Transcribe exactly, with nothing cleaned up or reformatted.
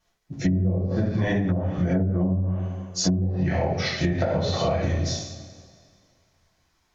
Weder Sydney noch Melbourne sind die Hauptstädte Australiens.